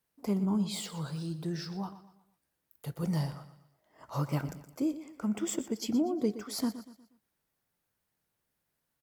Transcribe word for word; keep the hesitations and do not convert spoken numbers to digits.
tellement il sourit de joie, de bonheur. Regardez comme tout ce petit monde est tout simple.